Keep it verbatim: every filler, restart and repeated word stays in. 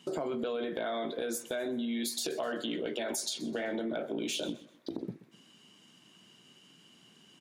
probability bound is then used to argue against random evolution.